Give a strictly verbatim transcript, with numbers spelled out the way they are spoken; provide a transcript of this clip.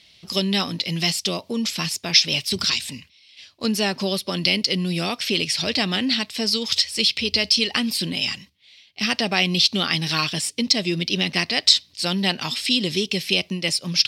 Gründer und Investor unfassbar schwer zu greifen. Unser Korrespondent in New York, Felix Holtermann, hat versucht, sich Peter Thiel anzunähern. Er hat dabei nicht nur ein rares Interview mit ihm ergattert, sondern auch viele Weggefährten des umstrittenen